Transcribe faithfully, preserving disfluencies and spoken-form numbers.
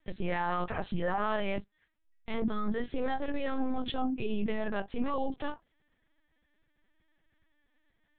decir a otras ciudades. Entonces sí me ha servido mucho y de verdad sí me gusta.